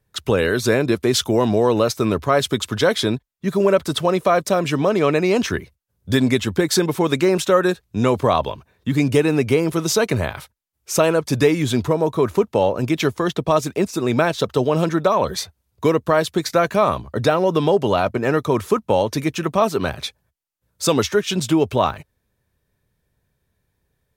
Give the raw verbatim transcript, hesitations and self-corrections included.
players, and if they score more or less than their PrizePicks projection, you can win up to twenty-five times your money on any entry. Didn't get your picks in before the game started? No problem. You can get in the game for the second half. Sign up today using promo code FOOTBALL and get your first deposit instantly matched up to one hundred dollars. Go to prize picks dot com or download the mobile app and enter code FOOTBALL to get your deposit match. Some restrictions do apply.